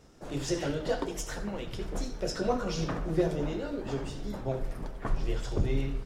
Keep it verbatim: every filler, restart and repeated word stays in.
Et vous êtes un auteur extrêmement éclectique, parce que moi, quand j'ai ouvert Vénénum, je me suis dit, bon, je vais retrouver